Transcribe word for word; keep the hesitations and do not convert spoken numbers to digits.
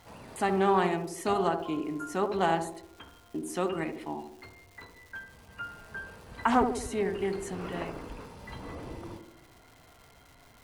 I know I am so lucky and so blessed and so grateful. I hope to see her again someday.